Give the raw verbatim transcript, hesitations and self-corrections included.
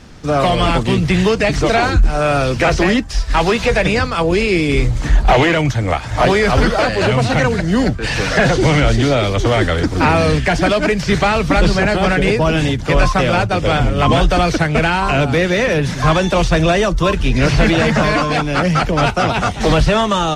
Com a contingut extra uh, gratuït. Avui què teníem? Avui... Avui era un senglar. Avui... Avui... Ah, doncs jo pensava que era un nyu. Bueno, el nyu de la setmana que ve. El caçador principal, Fran Domènech, bona nit. Bona nit. Què t'ha semblat el, la volta del senglar? Uh, bé, bé, estava entre el senglar i el twerking. No sabia com estava. Comencem amb el...